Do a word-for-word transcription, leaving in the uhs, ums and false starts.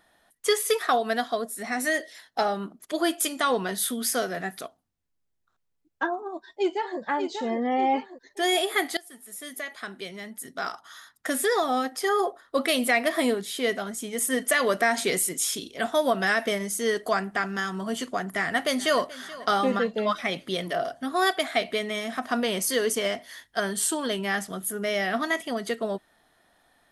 就幸好我们的猴子它是嗯、呃不会进到我们宿舍的那种。哦，你这样很安全诶。对，因为它就是只是在旁边这样子吧。可是我就我跟你讲一个很有趣的东西，就是在我大学时期，然后我们那边是关丹嘛，我们会去关丹那边就有呃蛮多对对对，海边的，然后那边海边呢，它旁边也是有一些嗯树林啊什么之类的。然后那天我就跟我